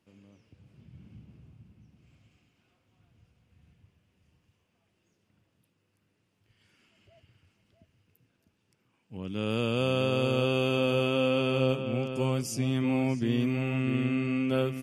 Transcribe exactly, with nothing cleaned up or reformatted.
Tamam. ولا أقسم بالنفس